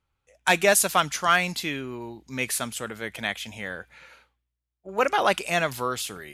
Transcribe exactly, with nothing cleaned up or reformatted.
I guess if I'm trying to make some sort of a connection here, what about like anniversaries?